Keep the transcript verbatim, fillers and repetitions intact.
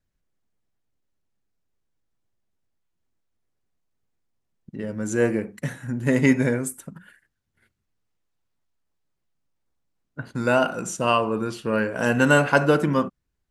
يا مزاجك. ده ايه ده يا اسطى؟ لا صعب ده شوية، ان انا لحد دلوقتي ما